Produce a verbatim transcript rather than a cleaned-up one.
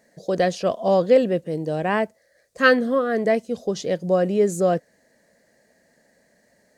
خودش را عاقل بپندارد، تنها اندکی خوش اقبالی ذات